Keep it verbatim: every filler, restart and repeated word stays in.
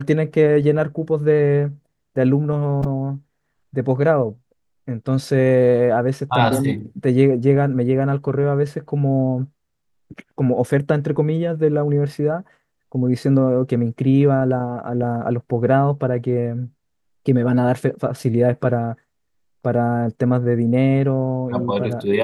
tienen que llenar cupos de, de alumnos de posgrado. Entonces, a veces Ah, también sí. te lleg- llegan, me llegan al correo a veces como, como oferta, entre comillas, de la universidad, como diciendo que me inscriba a, la- a la- a los posgrados para que, que me van a dar fe- facilidades para, para temas de dinero Para y poder para,